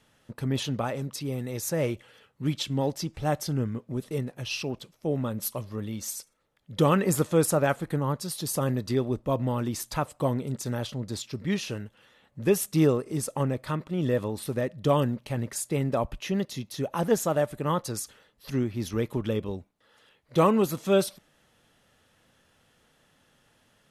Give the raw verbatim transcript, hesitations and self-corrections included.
commissioned by M T N S A, reached multi-platinum within a short four months of release. Don is the first South African artist to sign a deal with Bob Marley's Tuff Gong International Distribution. This deal is on a company level so that Don can extend the opportunity to other South African artists through his record label. Don was the first